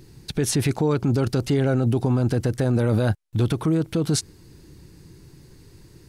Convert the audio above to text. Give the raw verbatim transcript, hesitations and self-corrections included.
Specifikohet ndër të tjera në dokumentet e tenderave, do të kryhet plotësisht